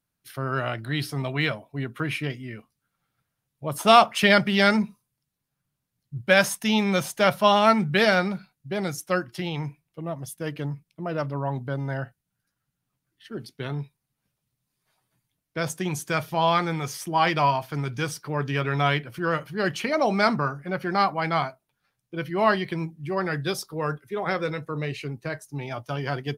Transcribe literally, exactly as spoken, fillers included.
for uh, greasing the wheel. We appreciate you. What's up, champion? Besting the Stefan. Ben. Ben is thirteen, if I'm not mistaken. I might have the wrong Ben there. Sure, it's Ben. Besting Stefan in the slide off in the Discord the other night. If you're a, if you're a channel member, and if you're not, why not? But if you are, you can join our Discord. If you don't have that information, text me. I'll tell you how to get